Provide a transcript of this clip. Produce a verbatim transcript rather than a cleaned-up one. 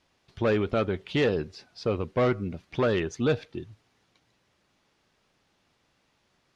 play with other kids, so the burden of play is lifted.